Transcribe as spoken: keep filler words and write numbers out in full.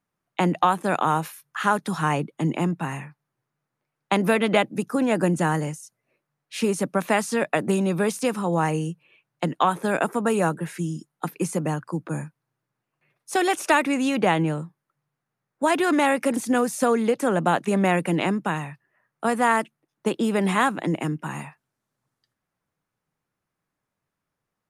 and author of How to Hide an Empire. And Bernadette Vicuña Gonzalez. She is a professor at the University of Hawaii and author of a biography of Isabel Cooper. So let's start with you, Daniel. Why do Americans know so little about the American empire, or that they even have an empire?